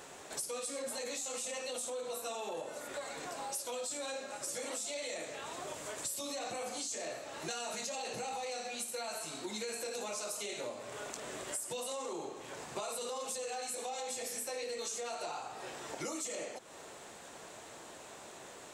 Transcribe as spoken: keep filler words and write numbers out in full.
Skończyłem z najwyższą średnią szkołę podstawową. Skończyłem z wyróżnieniem studia prawnicze na Wydziale Prawa i Administracji Uniwersytetu Warszawskiego. Z pozoru bardzo dobrze realizowałem się w systemie tego świata. Ludzie!